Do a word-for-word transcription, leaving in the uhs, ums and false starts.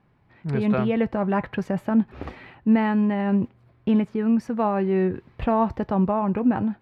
Det är ju en del av läkprocessen. Men eh, enligt Jung så var ju pratet om barndomen